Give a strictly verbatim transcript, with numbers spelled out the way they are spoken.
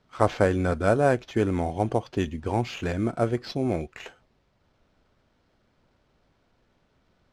Rafael Nadal a actuellement remporté du Grand Chelem avec son oncle.